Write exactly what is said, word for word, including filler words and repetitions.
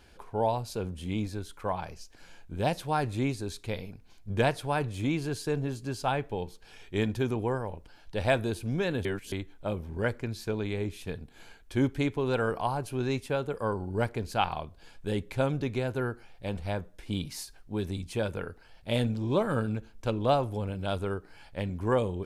Cross of Jesus Christ. That's why Jesus came. That's why Jesus sent His disciples into the world, to have this ministry of reconciliation. Two people that are at odds with each other are reconciled. They come together and have peace with each other and learn to love one another and grow